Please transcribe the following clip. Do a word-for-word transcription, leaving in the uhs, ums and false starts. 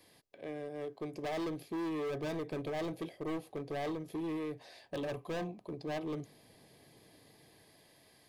آه، كنت بعلم فيه ياباني، كنت بعلم فيه الحروف، كنت بعلم فيه الأرقام، كنت بعلم